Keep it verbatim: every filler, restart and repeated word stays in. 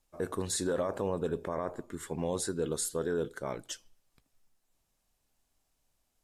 È considerata una delle parate più famose della storia del calcio.